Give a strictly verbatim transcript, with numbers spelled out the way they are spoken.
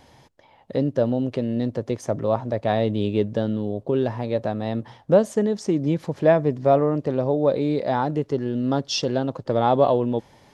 انت ممكن ان انت تكسب لوحدك عادي جدا وكل حاجة تمام. بس نفسي يضيفوا في لعبة فالورنت اللي هو ايه، اعادة الماتش اللي انا كنت بلعبها او المب...